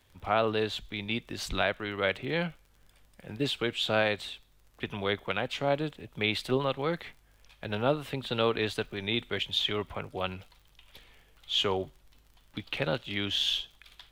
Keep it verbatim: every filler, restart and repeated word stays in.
compile this, we need this library right here. And this website didn't work when I tried it. It may still not work. And another thing to note is that we need version zero point one. So we cannot use